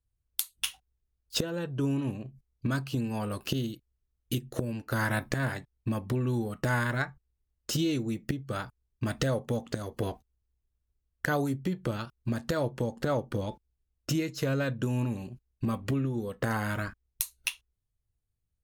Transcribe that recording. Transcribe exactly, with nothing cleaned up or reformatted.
Cal adungu ma kingolo ki i kom karatac ma bulu otara tye i wi pipa ma te opok te opok. Ka wi pipa ma te opok te opok tye cal adungu ma bulu otara.